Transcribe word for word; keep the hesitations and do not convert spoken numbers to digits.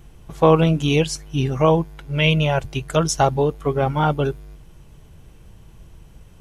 The following years he wrote many articles about programmable.